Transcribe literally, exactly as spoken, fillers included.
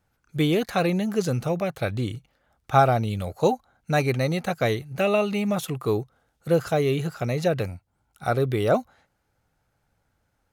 बेयो थारैनो गोजोनथाव बाथ्रा दि भारानि न'खौ नागिरनायनि थाखाय दालालनि मासुलखौ रोखायै होखानाय जादों आरो बेयाव